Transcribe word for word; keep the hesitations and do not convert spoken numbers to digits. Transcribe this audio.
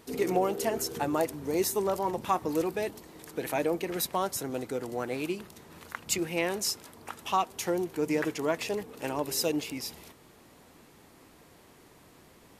To get more intense, I might raise the level on the pop a little bit, but if I don't get a response, then I'm going to go to one eighty. Two hands, pop, turn, go the other direction, and all of a sudden she's